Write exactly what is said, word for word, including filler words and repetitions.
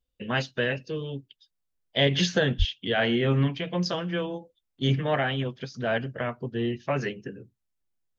mais perto é distante. E aí eu não tinha condição de eu ir morar em outra cidade para poder fazer, entendeu?